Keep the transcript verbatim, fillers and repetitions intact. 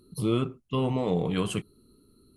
ずっともう幼少期